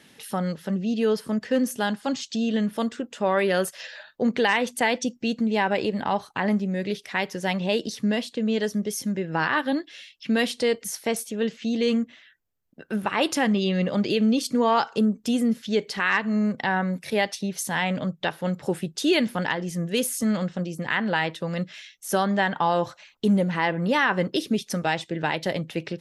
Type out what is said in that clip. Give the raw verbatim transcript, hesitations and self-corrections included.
von, von Videos, von Künstlern, von Stilen, von Tutorials. Und gleichzeitig bieten wir aber eben auch allen die Möglichkeit zu sagen, hey, ich möchte mir das ein bisschen bewahren. Ich möchte das Festival-Feeling weiternehmen und eben nicht nur in diesen vier Tagen ähm, kreativ sein und davon profitieren, von all diesem Wissen und von diesen Anleitungen, sondern auch in einem halben Jahr, wenn ich mich zum Beispiel weiterentwickelt